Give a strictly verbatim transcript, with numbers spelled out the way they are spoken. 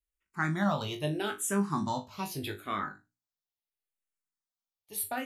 primarily the not-so-humble passenger car. Despite